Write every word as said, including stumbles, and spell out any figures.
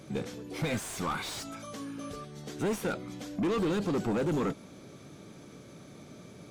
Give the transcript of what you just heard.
Ne, ne svašta. Zaista, bilo bi lepo da povedemo